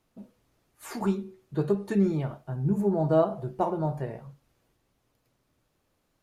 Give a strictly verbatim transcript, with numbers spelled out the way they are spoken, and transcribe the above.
Fourie doit obtenir un nouveau mandat de parlementaire.